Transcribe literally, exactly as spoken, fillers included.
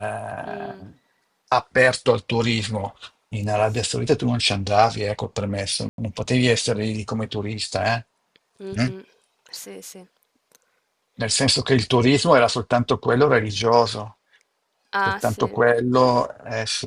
Mm. aperto al turismo. In Arabia Saudita tu non ci andavi, eh, col permesso, non potevi essere lì come turista, eh? Mm? Mhm. Sì, sì. Nel senso che il turismo era soltanto quello religioso, Ah, soltanto sì. quello, eh, sì.